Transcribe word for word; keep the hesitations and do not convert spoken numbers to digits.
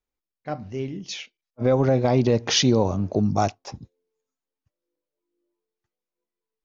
Cap d'ells va veure gaire acció en combat.